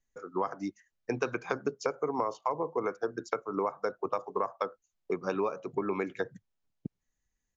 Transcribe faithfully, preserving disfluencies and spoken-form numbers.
لوحدي، أنت بتحب تسافر مع أصحابك والّا تحب تسافر لوحدك وتاخد راحتك ويبقى الوقت كله ملكك؟